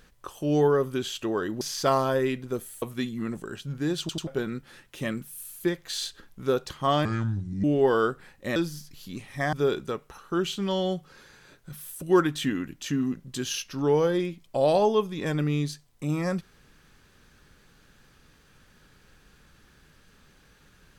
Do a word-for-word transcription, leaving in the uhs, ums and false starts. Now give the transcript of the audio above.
core of this story, inside the of the universe. This weapon can fix the time war, and he has the the personal fortitude to destroy all of the enemies and